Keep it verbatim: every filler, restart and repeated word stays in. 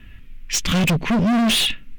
Stratocumulus